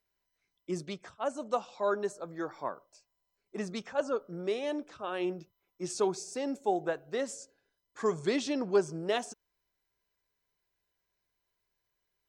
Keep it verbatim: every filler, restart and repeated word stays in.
is because of the hardness of your heart. It is because of mankind is so sinful that this provision was necessary.